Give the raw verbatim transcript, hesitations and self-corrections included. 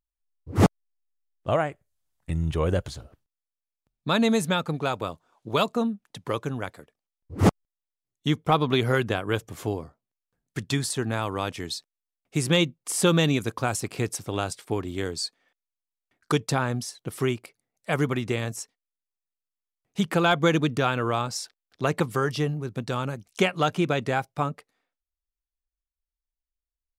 All right, enjoy the episode. My name is Malcolm Gladwell. Welcome to Broken Record. You've probably heard that riff before. Producer Nile Rodgers. He's made so many of the classic hits of the last forty years. Good Times, The Freak, Everybody Dance. He collaborated with Diana Ross, Like a Virgin with Madonna, Get Lucky by Daft Punk.